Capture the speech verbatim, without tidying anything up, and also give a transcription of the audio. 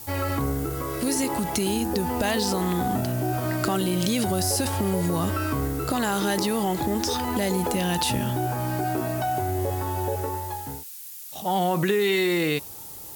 Vous écoutez De Pages en Ondes, quand les livres se font voix, quand la radio rencontre la littérature. Tremblez!